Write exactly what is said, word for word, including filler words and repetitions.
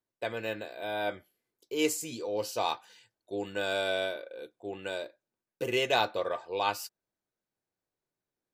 tämmönen äh, esiosa, kun, äh, kun Predator laskee